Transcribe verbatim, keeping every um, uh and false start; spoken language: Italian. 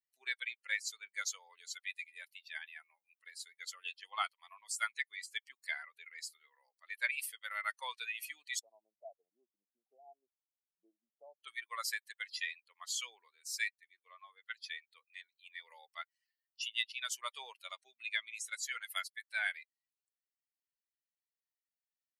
pure per il prezzo del gasolio. Sapete che gli artigiani hanno un prezzo del gasolio agevolato, ma nonostante questo è più caro del resto d'Europa. Le tariffe per la raccolta dei rifiuti sono aumentate negli ultimi cinque anni del diciotto virgola sette per cento, ma solo del sette virgola nove per cento nel, in Europa. Ciliegina sulla torta, la pubblica amministrazione fa aspettare